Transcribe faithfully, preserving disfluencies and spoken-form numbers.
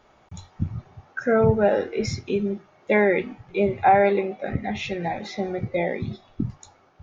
Crowell is interred in Arlington National Cemetery.